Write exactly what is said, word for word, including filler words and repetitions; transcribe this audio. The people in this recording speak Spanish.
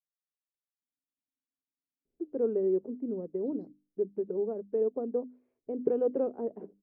pero le dio continuidad de una, lo empezó a jugar, pero cuando entró el otro, a- a-